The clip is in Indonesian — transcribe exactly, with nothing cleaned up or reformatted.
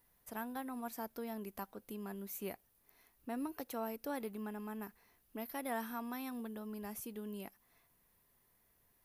serangga nomor satu yang ditakuti manusia. Memang kecoa itu ada di mana-mana. Mereka adalah hama yang mendominasi dunia.